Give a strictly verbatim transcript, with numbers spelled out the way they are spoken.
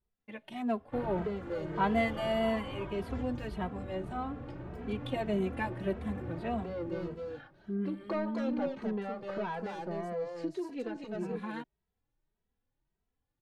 이렇게 해놓고 네네네. 안에는 이렇게 수분도 잡으면서 익혀야 되니까 그렇다는 거죠. 네네네. 음. 뚜껑을 덮으면 그 안에서 수증기가 생겨서